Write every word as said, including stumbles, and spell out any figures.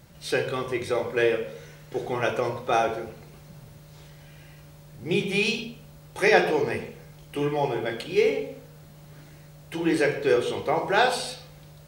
cinquante exemplaires pour qu'on n'attende pas. De... Midi, prêt à tourner. Tout le monde est maquillé, tous les acteurs sont en place,